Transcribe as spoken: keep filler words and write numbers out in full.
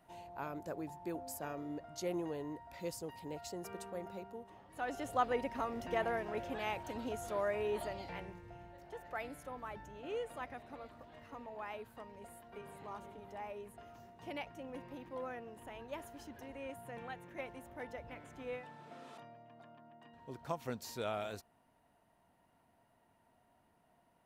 um, that we've built some genuine personal connections between people. So it's just lovely to come together and reconnect and hear stories and, and just brainstorm ideas. Like I've come, come away from this, these last few days connecting with people and saying, yes, we should do this and let's create this project next year. Well, the conference uh,